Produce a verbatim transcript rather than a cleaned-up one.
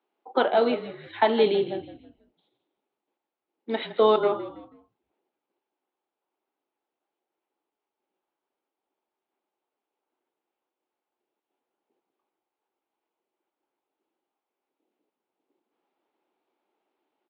بفكر قوي في حل ليها. محتارة.